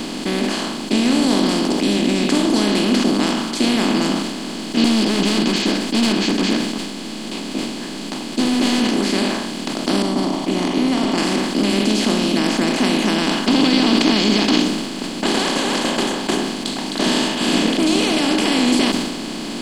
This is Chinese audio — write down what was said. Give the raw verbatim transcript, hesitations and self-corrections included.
嗯，因为我与与中国领土嘛接壤嘛。嗯，我觉得不是，应该不是，不是，应该不是。呃，呀，又要把那个地球仪拿出来看一看啦，我要看一下。你也要看一下。